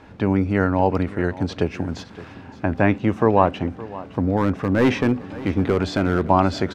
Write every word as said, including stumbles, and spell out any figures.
doing here in Albany for your constituents. And thank you for watching. For more information, you can go to Senator Bonasic's